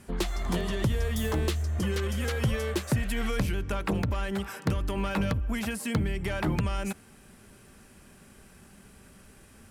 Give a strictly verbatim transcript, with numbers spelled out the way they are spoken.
Yeah, yeah, yeah, yeah, yeah, yeah, yeah. Si tu veux, je t'accompagne dans ton malheur. Oui, je suis mégalomane.